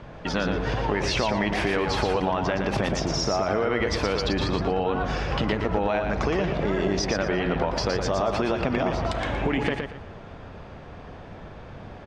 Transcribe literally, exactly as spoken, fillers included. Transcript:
With strong midfields, forward lines and defences. So whoever gets first due to the ball and can get the ball out in the clear is going to be in the box seat. So hopefully that can be us. What do you think?